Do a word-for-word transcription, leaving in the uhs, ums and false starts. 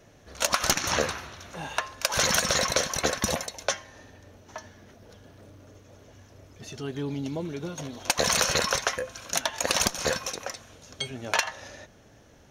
J'essaie de régler au minimum le gaz, mais bon, c'est pas génial.